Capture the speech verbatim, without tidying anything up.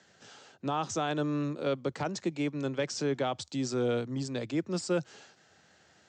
Nach seinem äh, bekannt gegebenen Wechsel gab es diese miesen Ergebnisse.